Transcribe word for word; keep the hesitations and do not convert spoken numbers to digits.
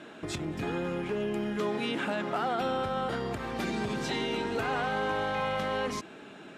情的人容易害怕。